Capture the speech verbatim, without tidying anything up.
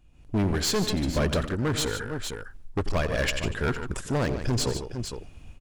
"We were sent to you by Doctor Mercer," replied Ashton-Kirk with flying pencil.